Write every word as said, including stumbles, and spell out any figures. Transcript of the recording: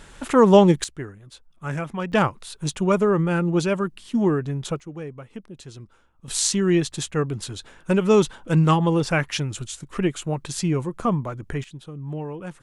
After a long experience, I have my doubts as to whether a man was ever cured in such a way by hypnotism of serious disturbances and of those anomalous actions which the critics want to see overcome by the patient's own moral effort.